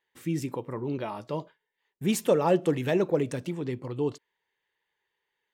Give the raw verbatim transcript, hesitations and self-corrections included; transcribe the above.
fisico prolungato, visto l'alto livello qualitativo dei prodotti.